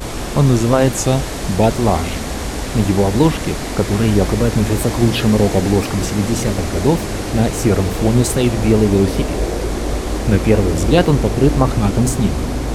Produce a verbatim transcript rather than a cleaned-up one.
Он называется Bad Lush. На его обложке, которая якобы относится к лучшим рок-обложкам семидесятых годов, на сером фоне стоит белый велосипед. На первый взгляд он покрыт мохнатым снегом.